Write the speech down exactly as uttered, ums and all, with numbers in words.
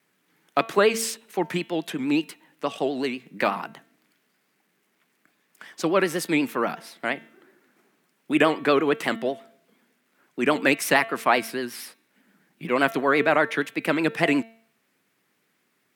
A place for people to meet the holy God. So what does this mean for us, right? We don't go to a temple. We don't make sacrifices. You don't have to worry about our church becoming a petting